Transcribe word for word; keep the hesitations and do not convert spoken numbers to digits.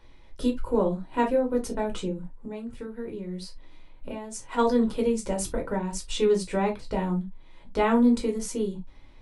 Keep cool, have your wits about you, rang through her ears, as, held in Kitty's desperate grasp, she was dragged down, down into the sea.